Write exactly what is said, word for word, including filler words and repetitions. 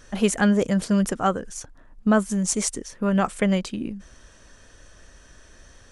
He's under the influence of others, mothers and sisters who are not friendly to you.